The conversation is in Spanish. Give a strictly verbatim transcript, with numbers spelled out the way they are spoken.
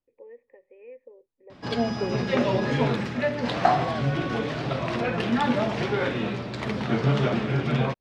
tipo de escasez o la